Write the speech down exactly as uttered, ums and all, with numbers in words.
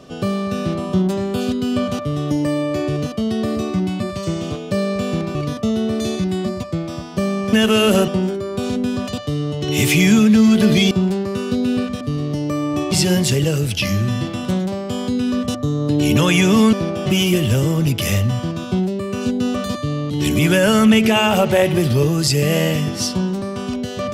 Never, if you knew the reasons I loved you, you know you'll be alone again. And we will make our bed with roses